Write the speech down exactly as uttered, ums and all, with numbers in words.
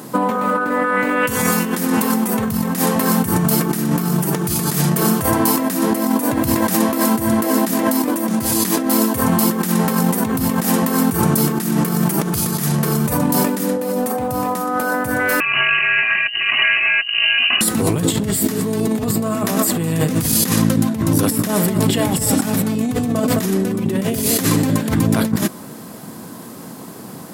Společně s tebou poznávat svět, zastavit čas a vnímat tvůj dech. Tak